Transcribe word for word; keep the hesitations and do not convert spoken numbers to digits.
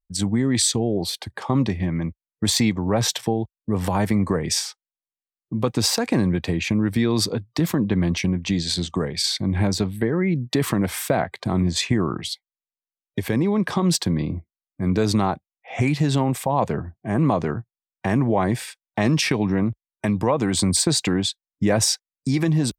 weary souls to come to him and receive restful, reviving grace. But the second invitation reveals a different dimension of Jesus' grace and has a very different effect on his hearers. If anyone comes to me and does not hate his own father and mother and wife and children and brothers and sisters, yes, even his